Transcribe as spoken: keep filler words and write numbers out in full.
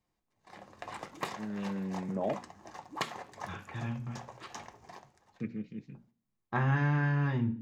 Mm, no. Ah, caramba. Ah,